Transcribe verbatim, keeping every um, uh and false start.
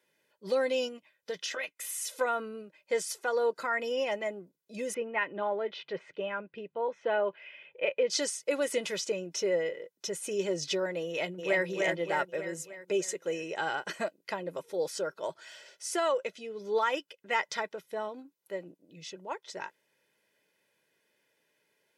learning the tricks from his fellow carny and then using that knowledge to scam people. So it, it's just, it was interesting to to see his journey and where he where, ended where, up. Where, it was where, basically uh, kind of a full circle. So if you like that type of film, then you should watch that.